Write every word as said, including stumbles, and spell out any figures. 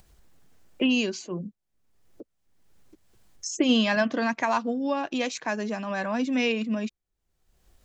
Isso. Sim, ela entrou naquela rua e as casas já não eram as mesmas.